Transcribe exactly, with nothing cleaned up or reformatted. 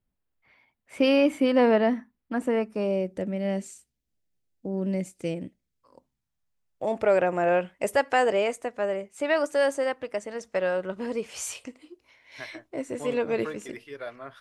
Sí, sí, la verdad. No sabía que también eras un, este, un programador. Está padre, está padre. Sí me gustó hacer aplicaciones, pero lo veo difícil. Ese sí Un, lo un veo freak que difícil. dijera, ¿no?